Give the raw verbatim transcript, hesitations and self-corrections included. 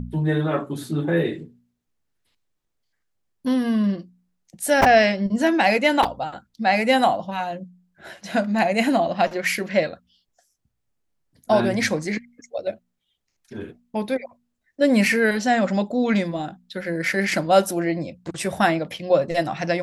中间有点不适配。嗯，在你再买个电脑吧，买个电脑的话，就买个电脑的话就适配了。哦，对，你嗯，手机是安卓的。对。哦，对哦，那你是现在有什么顾虑吗？就是是什么阻止你不去换一个苹果的电脑，还在用？